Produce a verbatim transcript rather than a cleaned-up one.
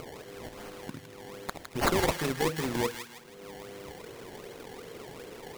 Еще раз передаю привет.